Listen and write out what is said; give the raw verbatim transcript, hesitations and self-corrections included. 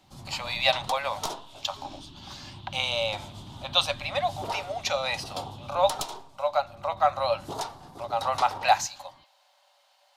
que yo vivía en un pueblo con muchas cosas. Eh, entonces, primero curtí mucho de eso. Rock, rock and, rock and roll. Rock and roll más clásico.